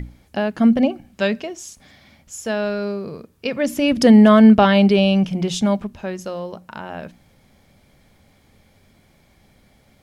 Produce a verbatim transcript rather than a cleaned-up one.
uh, company, Vocus. So it received a non-binding conditional proposal uh,